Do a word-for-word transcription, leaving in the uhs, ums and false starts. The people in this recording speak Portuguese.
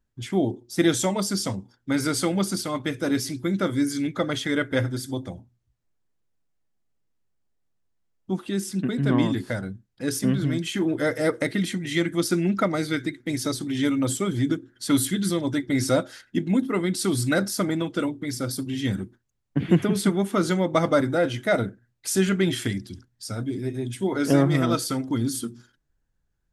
Tipo, seria só uma sessão, mas essa uma sessão eu apertaria cinquenta vezes e nunca mais chegaria perto desse botão. Porque cinquenta milha, Nossa. cara, é Uhum. simplesmente um- é, é- é aquele tipo de dinheiro que você nunca mais vai ter que pensar sobre dinheiro na sua vida, seus filhos não vão ter que pensar, e muito provavelmente seus netos também não terão que pensar sobre dinheiro. Então, se eu vou fazer uma barbaridade, cara, que seja bem feito, sabe? É, é, tipo, essa é a minha Aham. relação com isso.